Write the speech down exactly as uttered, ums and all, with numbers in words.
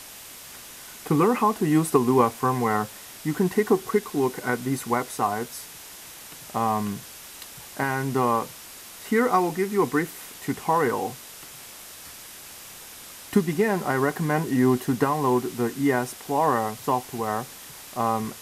To learn how to use the Lua firmware, you can take a quick look at these websites. Um, and uh, here I will give you a brief tutorial. To begin, I recommend you to download the ESPlorer software. Um,